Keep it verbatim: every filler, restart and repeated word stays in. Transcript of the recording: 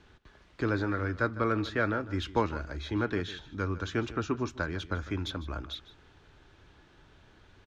que la Generalitat Valenciana disposa, així mateix, de dotacions pressupostàries per a fins semblants.